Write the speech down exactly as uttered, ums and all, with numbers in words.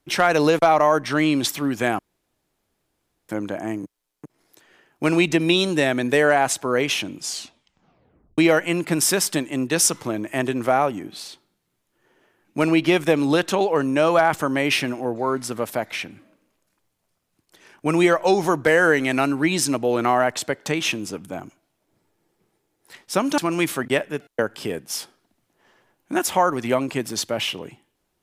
try to live out our dreams through them, them to anger. When we demean them and their aspirations, we are inconsistent in discipline and in values. When we give them little or no affirmation or words of affection. When we are overbearing and unreasonable in our expectations of them. Sometimes when we forget that they're kids, and that's hard with young kids especially.